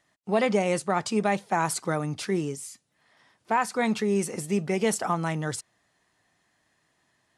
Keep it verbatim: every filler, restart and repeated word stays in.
What a Day is brought to you by Fast Growing Trees. Fast Growing Trees is the biggest online nursery.